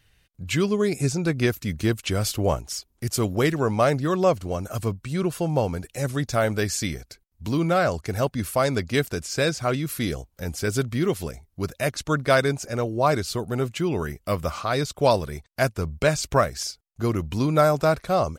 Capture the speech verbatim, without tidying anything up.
Jewelry isn't a gift you give just once. It's a way to remind your loved one of a beautiful moment every time they see it. Blue Nile can help you find the gift that says how you feel and says it beautifully, with expert guidance and a wide assortment of jewelry of the highest quality at the best price. Go to Blue Nile dot com